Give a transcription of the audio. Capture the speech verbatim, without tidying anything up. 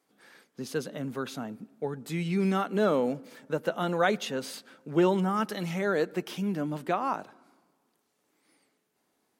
He says in verse nine, or do you not know that the unrighteous will not inherit the kingdom of God?